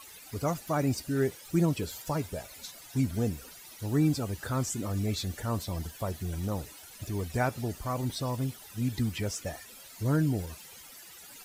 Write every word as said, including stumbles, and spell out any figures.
With our fighting spirit, we don't just fight battles, we win them. Marines are the constant our nation counts on to fight the unknown. And through adaptable problem solving, we do just that. Learn more